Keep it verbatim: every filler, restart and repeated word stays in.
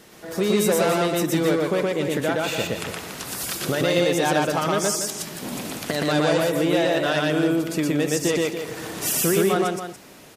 Please allow me to do a quick introduction. My name is Adam Thomas, and my wife Leah and I moved to Mystic three months